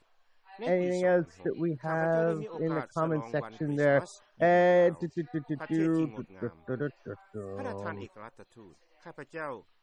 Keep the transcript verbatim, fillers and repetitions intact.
Anything else that we have in the comment section there? Uh,